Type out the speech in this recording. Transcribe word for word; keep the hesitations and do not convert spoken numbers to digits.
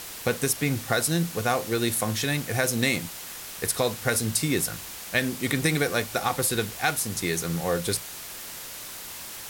But this being present without really functioning, it has a name. It's called presenteeism. And you can think of it like the opposite of absenteeism, or just